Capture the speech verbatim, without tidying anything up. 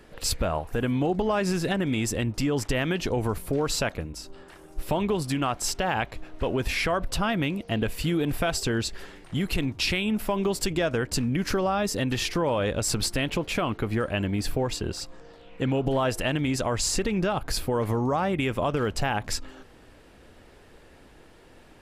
spell that immobilizes enemies and deals damage over four seconds. Fungals do not stack, but with sharp timing and a few infestors, you can chain fungals together to neutralize and destroy a substantial chunk of your enemy's forces. Immobilized enemies are sitting ducks for a variety of other attacks,